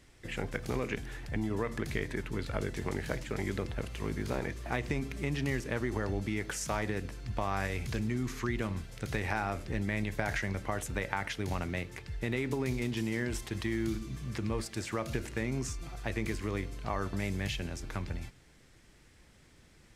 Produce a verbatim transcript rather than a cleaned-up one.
technology, and you replicate it with additive manufacturing. You don't have to redesign it. I think engineers everywhere will be excited by the new freedom that they have in manufacturing the parts that they actually want to make. Enabling engineers to do the most disruptive things, I think, is really our main mission as a company.